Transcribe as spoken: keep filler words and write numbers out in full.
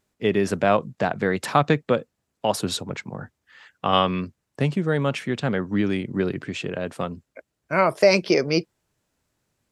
it is about that very topic, but also so much more. Um, thank you very much for your time. I really, really appreciate it. I had fun. Oh, thank you. Me